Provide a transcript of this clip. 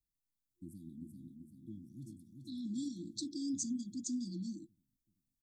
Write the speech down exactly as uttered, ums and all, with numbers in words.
对，这跟景点不景点的没有